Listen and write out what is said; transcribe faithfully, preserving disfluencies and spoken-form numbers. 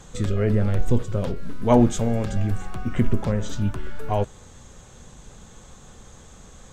already, and I thought that why would someone want to give a cryptocurrency out?